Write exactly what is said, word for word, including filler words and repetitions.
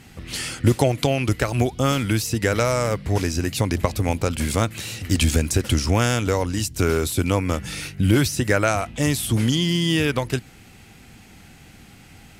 Le canton de Carmaux un, le Ségala, pour les élections départementales du vingt et du vingt-sept juin. Leur liste se nomme le Ségala Insoumis. Dans quel